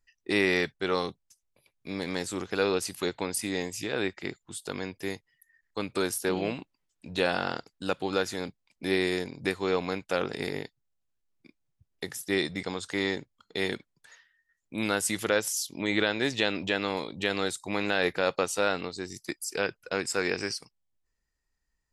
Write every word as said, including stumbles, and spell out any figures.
eh, pero me, me surge la duda si fue coincidencia de que justamente con todo este Sí. boom ya la población eh, dejó de aumentar, eh, ex- de- digamos que eh, unas cifras muy grandes, ya, ya no, ya no es como en la década pasada, no sé si, te- si, ah, ah, sabías eso.